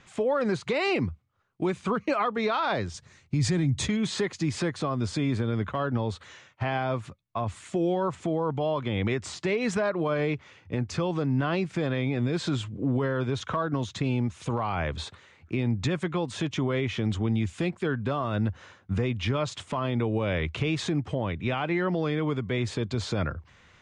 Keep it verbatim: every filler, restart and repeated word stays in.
four in this game with three R B Is. He's hitting two sixty-six on the season, and the Cardinals have a four four ball game. It stays that way until the ninth inning, and this is where this Cardinals team thrives. In difficult situations, when you think they're done, they just find a way. Case in point, Yadier Molina with a base hit to center.